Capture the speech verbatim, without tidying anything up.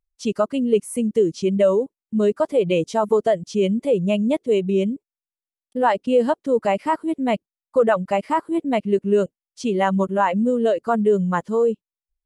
chỉ có kinh lịch sinh tử chiến đấu, mới có thể để cho vô tận chiến thể nhanh nhất thuế biến. Loại kia hấp thu cái khác huyết mạch, cô động cái khác huyết mạch lực lượng, chỉ là một loại mưu lợi con đường mà thôi.